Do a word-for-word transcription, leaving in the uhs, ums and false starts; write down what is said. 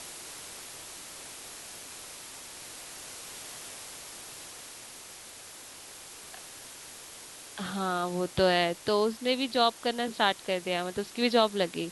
हाँ वो तो है, तो उसने भी जॉब करना स्टार्ट कर दिया, मतलब उसकी भी जॉब लगी।